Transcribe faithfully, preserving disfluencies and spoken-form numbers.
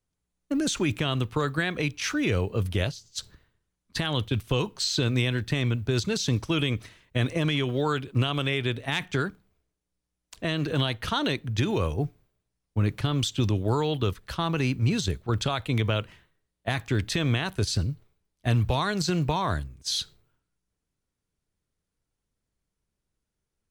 And this week on the program, a trio of guests, talented folks in the entertainment business, including an Emmy Award-nominated actor and an iconic duo when it comes to the world of comedy music. We're talking about actor Tim Matheson and Barnes and Barnes.